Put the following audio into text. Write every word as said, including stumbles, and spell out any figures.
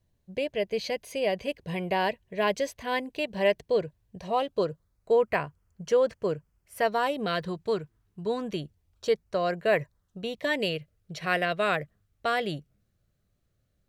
बे प्रतिशत से अधिक भंडार राजस्थान के भरतपुर, धौलपुर, कोटा, जोधपुर, सवाई माधोपुर, बूंदी, चित्तौड़गढ़, बीकानेर, झालावाड़, पाली